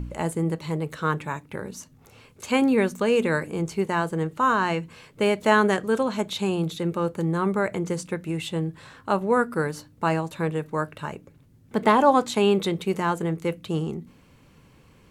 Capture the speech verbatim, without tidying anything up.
as independent contractors. Ten years later, in two thousand five, they had found that little had changed in both the number and distribution of workers by alternative work type. But that all changed in two thousand fifteen.